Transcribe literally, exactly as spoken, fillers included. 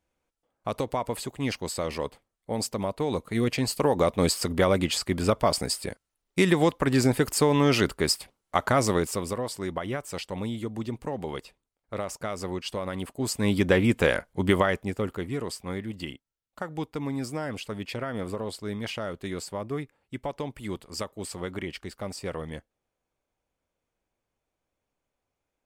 А то папа всю книжку сожжет. Он стоматолог и очень строго относится к биологической безопасности. Или вот про дезинфекционную жидкость. Оказывается, взрослые боятся, что мы ее будем пробовать. Рассказывают, что она невкусная и ядовитая, убивает не только вирус, но и людей. Как будто мы не знаем, что вечерами взрослые мешают ее с водой и потом пьют, закусывая гречкой с консервами.